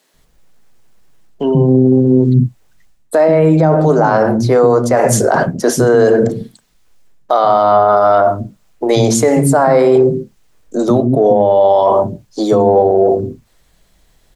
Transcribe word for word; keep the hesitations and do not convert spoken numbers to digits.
嗯，再要不然就这样子啊，就是呃，你现在如果有